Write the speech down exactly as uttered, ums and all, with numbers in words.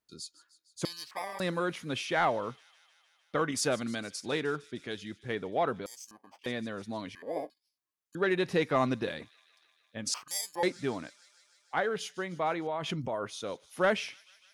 So when you finally emerge from the shower thirty-seven minutes later, because you pay the water bill, stay in there as long as you want, you're ready to take on the day. And smell great doing it. Irish Spring Body Wash and Bar Soap. Fresh,